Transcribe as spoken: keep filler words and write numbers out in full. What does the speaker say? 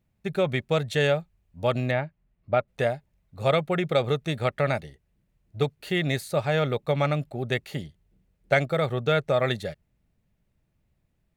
ପ୍ରାକୃତିକ ବିପର୍ଯ୍ୟୟ, ବନ୍ୟା, ବାତ୍ୟା, ଘରପୋଡ଼ି ପ୍ରଭୃତି ଘଟଣାରେ ଦୁଃଖୀ ନିଃସହାୟ ଲୋକମାନଙ୍କୁ ଦେଖି ତାଙ୍କର ହୃଦୟ ତରଳିଯାଏ ।